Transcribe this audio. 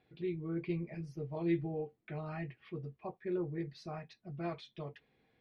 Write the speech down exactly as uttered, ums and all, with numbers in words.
currently working as the volleyball guide for the popular website about dot com.